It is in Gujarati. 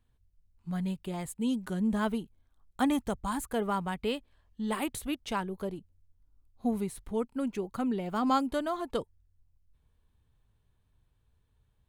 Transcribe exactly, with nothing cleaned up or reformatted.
મને ગેસની ગંધ આવી અને તપાસ કરવા માટે લાઈટ સ્વીચ ચાલુ કરી. હું વિસ્ફોટનું જોખમ લેવા માંગતો ન હતો.